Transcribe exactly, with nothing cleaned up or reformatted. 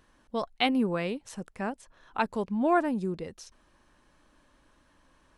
"Well, anyway," said Kat, "I caught more than you did."